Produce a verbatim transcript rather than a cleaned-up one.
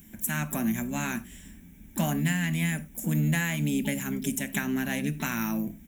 ทราบก่อนนะครับว่าก่อนหน้านี้คุณได้มีไปทำกิจกรรมอะไรหรือเปล่า